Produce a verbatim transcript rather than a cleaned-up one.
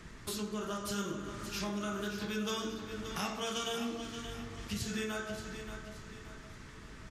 করে যাচ্ছেন সংগ্রামী নেতৃবৃন্দ। আপনারা জানেন কিছুদিন আগে